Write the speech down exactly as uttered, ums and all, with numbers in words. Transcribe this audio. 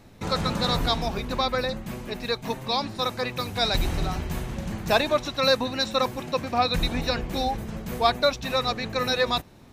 टंकार काम होइतबा बेले एथिरे खूब कम सरकारी टंका लागिथिला। चारि वर्ष तले भुवनेश्वर पूर्त विभाग डिविजन टू क्वार्टर स्टील नवीकरण रे